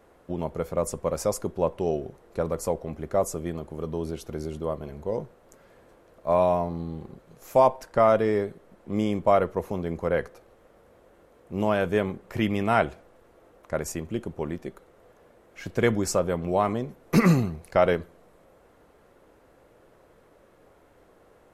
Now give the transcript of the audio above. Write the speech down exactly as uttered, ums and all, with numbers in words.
unul a preferat să părăsească platoul, chiar dacă s-au complicat, să vină cu vreo douăzeci treizeci de oameni încolo. Um, fapt care mie îmi pare profund incorect. Noi avem criminali care se implică politic și trebuie să avem oameni care